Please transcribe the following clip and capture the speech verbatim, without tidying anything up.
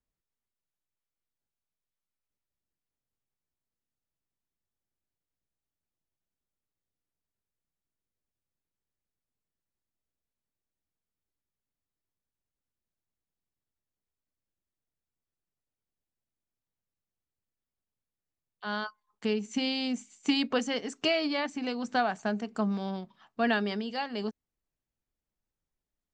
Ah, ok, sí, sí, pues eh, es que ella sí le gusta bastante como, bueno, a mi amiga le gusta